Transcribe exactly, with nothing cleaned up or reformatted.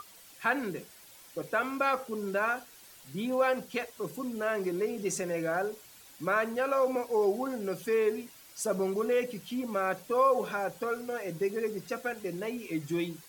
hande ko Tambacounda diwan keɗɗo funnange leydi Sénégal ma nyalawma o wul no feewi sabu nguleki kima tow ha tolno e degré ji capanɗe nayi e joyi